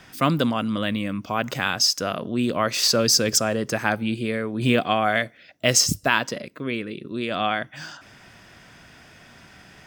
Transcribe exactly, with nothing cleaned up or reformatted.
from the Modern Millennium podcast. Uh, we are so, so excited to have you here. We are ecstatic, really. We are